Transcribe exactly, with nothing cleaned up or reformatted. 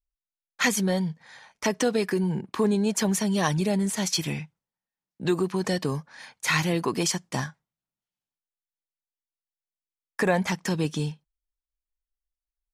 하지만 닥터백은 본인이 정상이 아니라는 사실을 누구보다도 잘 알고 계셨다. 그런 닥터백이